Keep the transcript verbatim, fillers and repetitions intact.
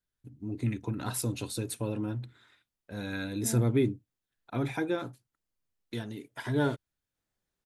ممكن يكون احسن شخصية سبايدر مان. آه مم. لسببين. اول حاجة، يعني حاجة